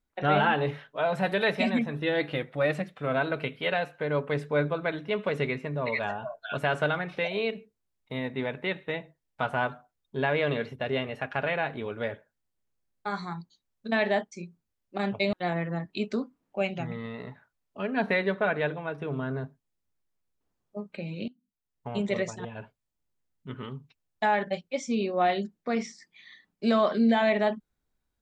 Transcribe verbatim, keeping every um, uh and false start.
No, dale. O sea, yo le decía en el sentido de que puedes explorar lo que quieras, pero pues puedes volver el tiempo y seguir siendo abogada. O sea, solamente ir, eh, divertirte, pasar la vida universitaria en esa carrera y volver. Ajá, la verdad sí, mantengo la verdad. ¿Y tú? Cuéntame. Eh, Hoy no sé, yo probaría algo más de humana, Ok, como por interesante. variar. Ujú. La verdad es que sí, igual, pues, lo, la verdad.